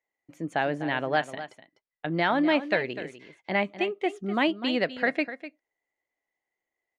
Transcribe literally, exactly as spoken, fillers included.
since I was an adolescent. I'm now in my thirties, and I think this might be the perfect